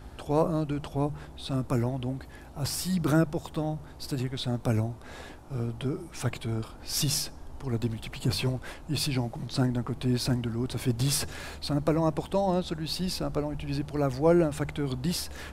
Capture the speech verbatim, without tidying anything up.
trois, un, deux, trois, c'est un palan, donc à six brins portants, c'est-à-dire que c'est un palan euh, de facteur six pour la démultiplication. Ici, j'en compte cinq d'un côté, cinq de l'autre, ça fait dix. C'est un palan important, hein, celui-ci, c'est un palan utilisé pour la voile, un facteur dix